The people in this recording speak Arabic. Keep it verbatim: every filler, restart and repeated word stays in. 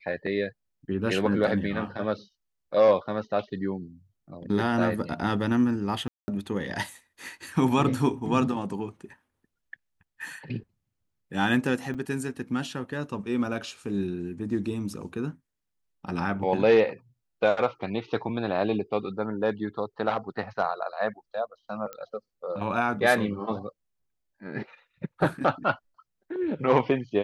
حياتيه. يا بيداش دوبك الواحد تانية، بينام اه. خمس اه خمس ساعات في اليوم او ست لا انا ب... ساعات يعني. انا بنام العشر ساعات بتوعي يعني. وبرضه وبرضه مضغوط. يعني انت بتحب تنزل تتمشى وكده؟ طب ايه مالكش في الفيديو جيمز او كده، العاب وكده؟ والله تعرف كان نفسي اكون من العيال اللي بتقعد قدام اللاب دي وتقعد تلعب وتهزع على الالعاب وبتاع، بس انا للاسف هو قاعد يعني قصاده. نو اوفنس